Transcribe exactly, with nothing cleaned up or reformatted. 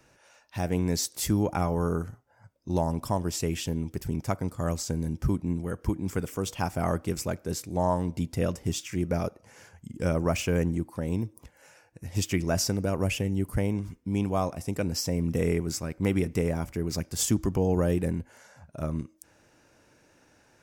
having this two-hour long conversation between Tucker Carlson and Putin, where Putin for the first half hour gives like this long, detailed history about uh, Russia and Ukraine, history lesson about Russia and Ukraine. Meanwhile, I think on the same day, it was like maybe a day after, it was like the Super Bowl, right? And um